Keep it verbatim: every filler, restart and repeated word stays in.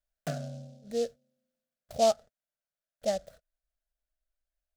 deux, trois, quatre.